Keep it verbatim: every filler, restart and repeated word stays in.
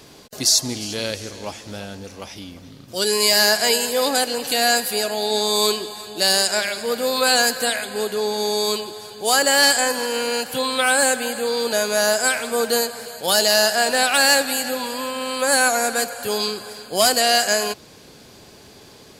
بسم الله الرحمن الرحيم قل يا أيها الكافرون لا أعبد ما تعبدون ولا أنتم عابدون ما أعبد ولا أنا عابد ما عبدتم ولا أنتم